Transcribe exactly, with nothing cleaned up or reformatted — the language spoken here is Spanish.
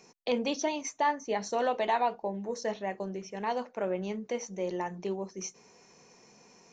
En dicha instancia sólo operaba con buses reacondicionados provenientes del antiguo sistema.